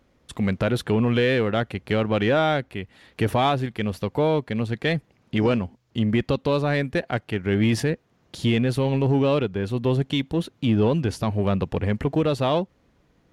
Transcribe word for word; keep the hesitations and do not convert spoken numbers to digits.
los comentarios que uno lee, ¿verdad? Que qué barbaridad, que qué fácil, que nos tocó, que no sé qué. Y bueno, invito a toda esa gente a que revise quiénes son los jugadores de esos dos equipos y dónde están jugando. Por ejemplo, Curazao